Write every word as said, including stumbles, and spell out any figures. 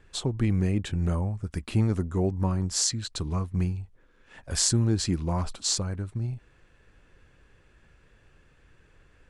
So be made to know that the king of the gold mines ceased to love me as soon as he lost sight of me?